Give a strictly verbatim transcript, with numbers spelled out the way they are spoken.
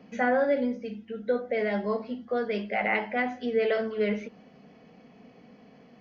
egresado del Instituto Pedagógico de Caracas y de la Universidad